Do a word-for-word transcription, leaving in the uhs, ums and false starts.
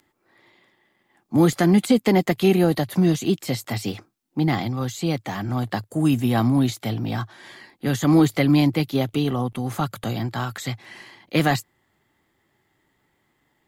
Muista nyt sitten, että kirjoitat myös itsestäsi. Minä en voi sietää noita kuivia muistelmia, joissa muistelmien tekijä piiloutuu faktojen taakse. Eväst